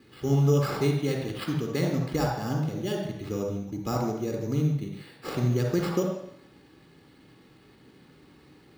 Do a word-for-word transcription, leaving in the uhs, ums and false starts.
fondo, se ti è piaciuto, dai un'occhiata anche agli altri episodi in cui parlo di argomenti simili a questo.